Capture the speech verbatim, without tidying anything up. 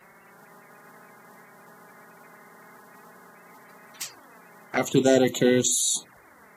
After that occurs